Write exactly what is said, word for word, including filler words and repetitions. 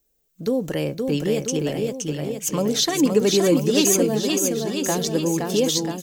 Доброе, приветливое, с малышами говорила весело, весело, каждого утешила.